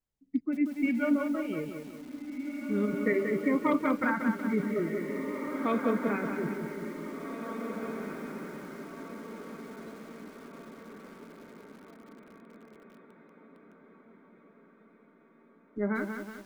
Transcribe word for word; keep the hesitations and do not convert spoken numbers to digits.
De Curitiba eu não conheço. Não sei. Então, qual que é o prato típico? Qual que é o prato? Aham.